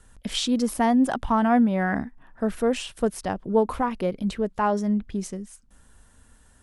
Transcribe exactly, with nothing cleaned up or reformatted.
If she descends upon our mirror, her first footstep will crack it into a thousand pieces.